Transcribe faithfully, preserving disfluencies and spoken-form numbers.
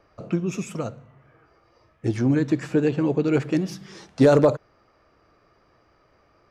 duygusuz surat. E, Cumhuriyet'e küfrederken o kadar öfkeniz, Diyarbakır